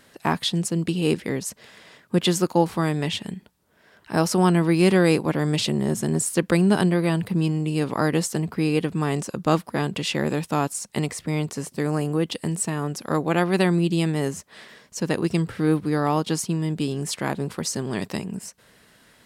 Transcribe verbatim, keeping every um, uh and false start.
actions and behaviors, which is the goal for our mission. I also want to reiterate what our mission is, and it's to bring the underground community of artists and creative minds above ground to share their thoughts and experiences through language and sounds, or whatever their medium is, so that we can prove we are all just human beings striving for similar things.